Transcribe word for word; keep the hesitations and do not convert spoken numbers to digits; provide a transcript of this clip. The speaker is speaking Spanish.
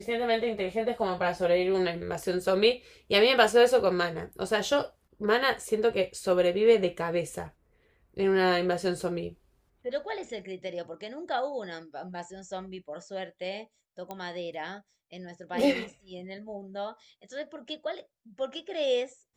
suficientemente inteligentes como para sobrevivir a una invasión zombie. Y a mí me pasó eso con Mana. O sea, yo, Mana, siento que sobrevive de cabeza en una invasión zombie. Pero ¿cuál es el criterio? Porque nunca hubo una invasión zombie, por suerte, toco madera, en nuestro país y en el mundo. Entonces, ¿por qué, cuál, ¿por qué crees